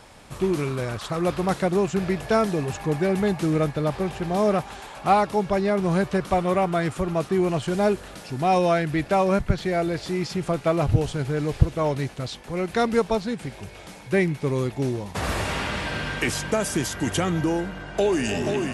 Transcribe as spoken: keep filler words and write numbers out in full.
Les habla Tomás Cardoso invitándolos cordialmente durante la próxima hora a acompañarnos en este panorama informativo nacional, sumado a invitados especiales y sin faltar las voces de los protagonistas por el cambio pacífico dentro de Cuba. Estás escuchando Hoy. Hoy.